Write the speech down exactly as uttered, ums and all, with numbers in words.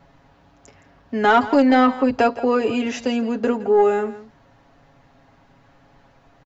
нахуй нахуй такой или что нибудь другое